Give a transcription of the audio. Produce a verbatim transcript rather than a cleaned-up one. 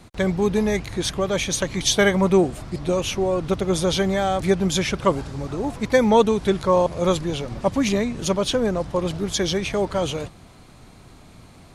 Ten budynek składa się z takich czterech modułów i doszło do tego zdarzenia w jednym ze środkowych tych modułów i ten moduł tylko rozbierzemy. A później zobaczymy no, po rozbiórce, jeżeli się okaże,